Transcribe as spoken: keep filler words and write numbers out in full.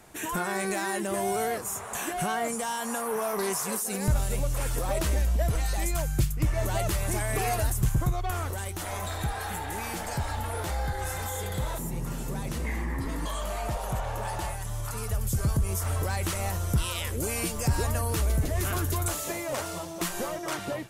I ain't got no words, I ain't got no worries. You see money, right there, right there, turn it up, right there. We got no words, you see money, right there, right there. See them strummies, right there. We ain't got no words.